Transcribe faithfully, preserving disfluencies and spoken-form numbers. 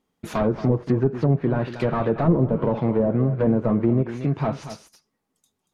Jedenfalls muss die Sitzung vielleicht gerade dann unterbrochen werden, wenn es am wenigsten passt.